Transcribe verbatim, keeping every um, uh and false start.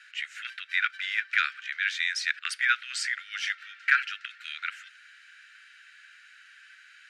de fototerapia, carro de emergência, aspirador cirúrgico, cardiotocógrafo.